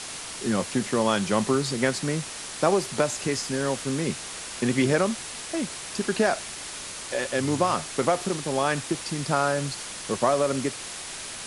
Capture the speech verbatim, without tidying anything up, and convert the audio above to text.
you know, future line jumpers against me, that was the best case scenario for me. And if he hit them, hey, tip your cap and, and move on. But if I put him at the line fifteen times, or if I let him get